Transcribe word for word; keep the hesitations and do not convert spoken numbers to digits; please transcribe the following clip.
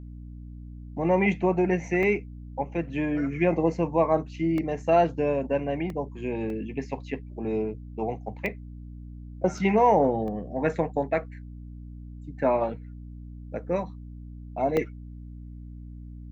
Mon ami, je dois te laisser. En fait, je, je viens de recevoir un petit message d'un d'un ami, donc je, je vais sortir pour le, le rencontrer. Ah, sinon, on, on reste en contact. Si t'as- D'accord? Allez,